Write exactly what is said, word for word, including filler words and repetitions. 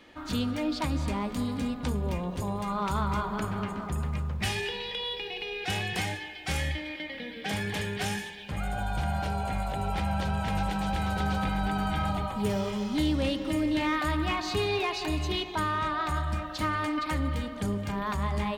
情人摘下一朵花，有一位姑娘呀，是呀十七八，长长的头发来